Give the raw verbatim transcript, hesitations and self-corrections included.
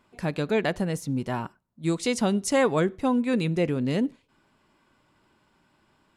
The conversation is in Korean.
가격을 나타냈습니다. 뉴욕시 전체 월평균 임대료는